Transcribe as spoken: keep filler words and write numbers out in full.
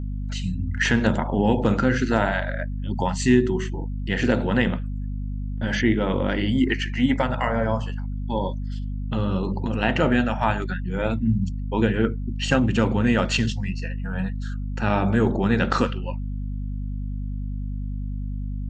挺深的吧。我本科是在呃广西读书，也是在国内嘛，呃，是一个呃一只是一般的二幺幺学校。然后，呃，我来这边的话，就感觉，嗯，我感觉相比较国内要轻松一些，因为它没有国内的课多。